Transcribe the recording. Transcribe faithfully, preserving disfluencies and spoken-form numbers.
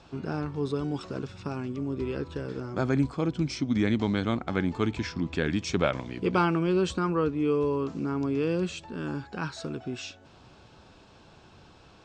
در حوزه‌های مختلف فرهنگی مدیریت کردم. اولین کارتون چی بود؟ یعنی با مهران اولین کاری که شروع کردید چه برنامه‌ای بود؟ یه برنامه داشتم رادیو نمایش ده سال پیش.